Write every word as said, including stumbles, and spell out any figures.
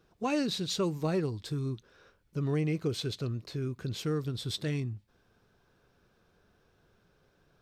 Why is it so vital to the marine ecosystem to conserve and sustain?